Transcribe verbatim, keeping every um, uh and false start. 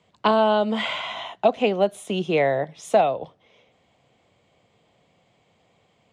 Um, okay, let's see here. So